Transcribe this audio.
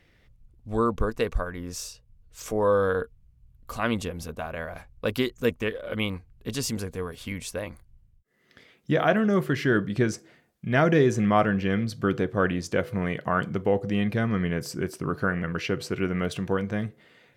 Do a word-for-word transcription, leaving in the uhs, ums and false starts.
were birthday parties for climbing gyms at that era. Like it, like they, I mean, it just seems like they were a huge thing. Yeah, I don't know for sure, because nowadays in modern gyms, birthday parties definitely aren't the bulk of the income. I mean, it's it's the recurring memberships that are the most important thing.